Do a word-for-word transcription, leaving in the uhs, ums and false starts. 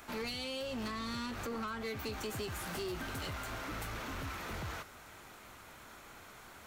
Array na two hundred fifty-six gig.